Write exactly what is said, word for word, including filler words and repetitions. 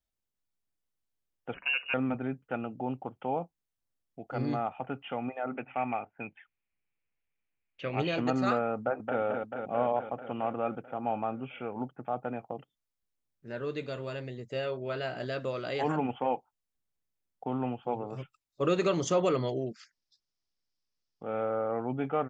بس ريال مدريد كان الجون كورتوا، امم. وكان حاطط شاوميني قلب دفاع مع اسينسيو على تشاوميني قلب الشمال. دفاع. آه، باك اه آه، حطه النهارده قلب دفاع، ما هو ما عندوش قلوب دفاع تانية خالص. لا روديجر ولا ميليتاو ولا ألابا ولا اي كله حد. مصاب، كله مصاب يا باشا. روديجر مصاب ولا موقوف؟ آه، روديجر